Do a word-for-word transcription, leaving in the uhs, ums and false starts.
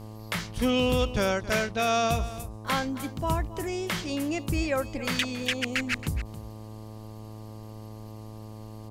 Two turtle doves on the partridge in a pear tree.